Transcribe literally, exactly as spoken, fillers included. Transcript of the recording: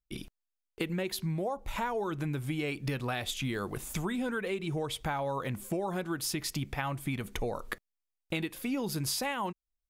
It makes more power than the V eight did last year, with three hundred eighty horsepower and four hundred sixty pound-feet of torque. And it feels and sounds